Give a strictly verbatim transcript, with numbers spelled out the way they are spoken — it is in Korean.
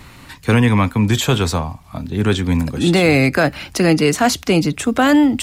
결혼이 그만큼 늦춰져서 이루어지고 있는 것이죠. 네, 그러니까 제가 이제 사십 대 이제 초반